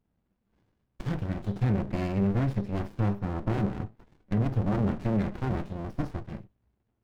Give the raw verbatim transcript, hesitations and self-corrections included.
他から来たので University of South Alabama and went to one Virginia college in Mississippi.